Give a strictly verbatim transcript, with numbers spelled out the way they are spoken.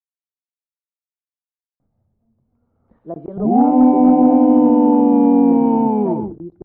La gent local